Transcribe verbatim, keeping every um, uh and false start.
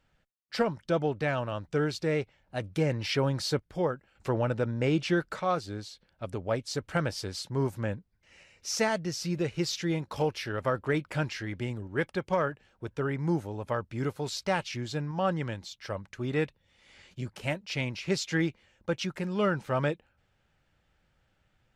Trump doubled down on Thursday, again showing support for one of the major causes of the white supremacist movement. Sad to see the history and culture of our great country being ripped apart with the removal of our beautiful statues and monuments, Trump tweeted. You can't change history, but you can learn from it.